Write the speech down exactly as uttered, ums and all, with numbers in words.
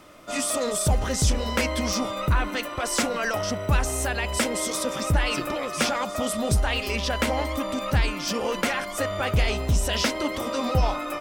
Du son sans pression, mais toujours avec passion. Alors je passe à l'action sur ce freestyle. Bon, j'impose mon style et j'attends que tout aille. Je regarde cette pagaille qui s'agite autour de moi.